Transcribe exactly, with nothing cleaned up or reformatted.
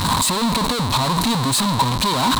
Selain itu, Bharatiya Dushana गणकेया